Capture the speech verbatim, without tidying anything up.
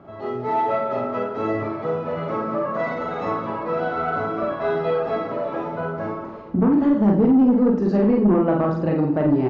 Bona tarda, benvinguts. Us agraïm molt la vostra companyia.